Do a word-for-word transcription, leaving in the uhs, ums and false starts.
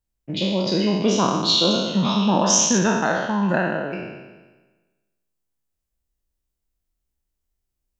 之后就又不想吃了，然后我现在还放在那里。